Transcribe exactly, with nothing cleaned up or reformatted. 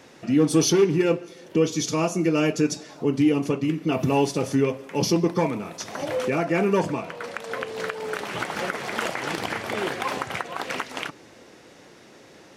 Die uns so schön hier durch die Straßen geleitet und die ihren verdienten Applaus dafür auch schon bekommen hat. Ja, gerne nochmal.